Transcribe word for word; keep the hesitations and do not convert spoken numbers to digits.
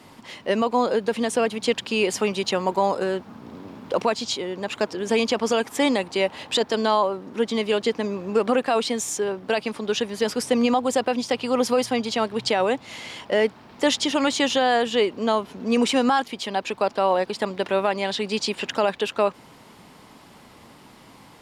Mogą dofinansować wycieczki swoim dzieciom, mogą opłacić na przykład zajęcia pozalekcyjne, gdzie przedtem no, rodziny wielodzietne borykały się z brakiem funduszy, w związku z tym nie mogły zapewnić takiego rozwoju swoim dzieciom, jakby chciały. Też cieszono się, że, że no, nie musimy martwić się na przykład o jakieś tam deprawowanie naszych dzieci w przedszkolach czy szkołach.